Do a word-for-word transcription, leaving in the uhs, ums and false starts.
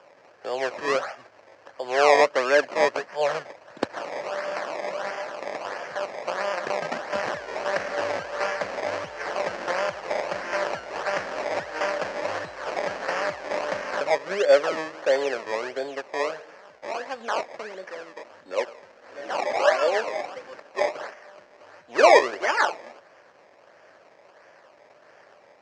You almost see a, a roll up the red carpet for him. Have you ever sang in a drone bin before? I have not sung in a drone bin. Nope. No. Really? Yeah.